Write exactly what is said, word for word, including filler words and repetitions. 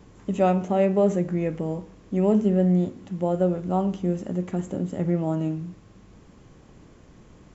If your employable is agreeable, you won't even need to bother with long queues at the customs every morning